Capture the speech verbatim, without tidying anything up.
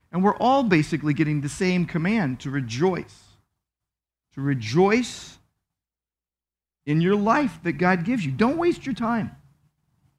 And we're all basically getting the same command to rejoice. To rejoice in your life that God gives you. Don't waste your time.